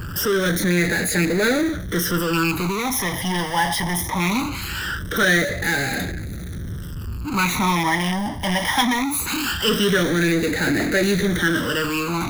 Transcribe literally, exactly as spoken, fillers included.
So let me at that down below. This was a long video, so if you have watched to this point, put uh, marshmallow morning in the comments if you don't want to read the comment, but you can comment whatever you want.